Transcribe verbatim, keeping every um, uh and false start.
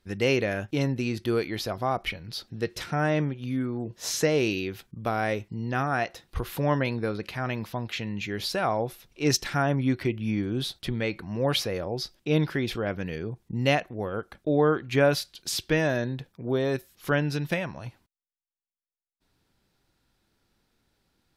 the data in these do-it-yourself options. The time you save by not performing those accounting functions yourself is time you could use to make more sales, increase revenue, network, or just spend with friends and family.